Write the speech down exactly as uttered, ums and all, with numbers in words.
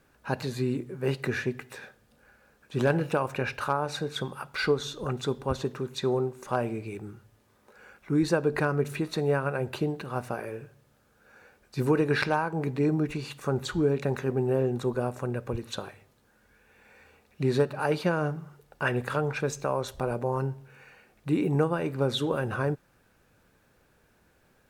hatte sie weggeschickt. Sie landete auf der Straße zum Abschuss und zur Prostitution freigegeben. Luisa bekam mit vierzehn Jahren ein Kind, Raphael. Sie wurde geschlagen, gedemütigt, von Zuhältern, Kriminellen, sogar von der Polizei. Lisette Eicher, eine Krankenschwester aus Paderborn, die in Nova Iguazu ein Heim